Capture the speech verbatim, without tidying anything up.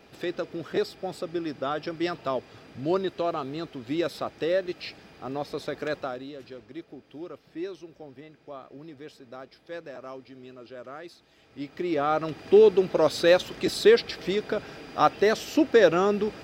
feita com responsabilidade ambiental, monitoramento via satélite. A nossa Secretaria de Agricultura fez um convênio com a Universidade Federal de Minas Gerais e criaram todo um processo que certifica, até superando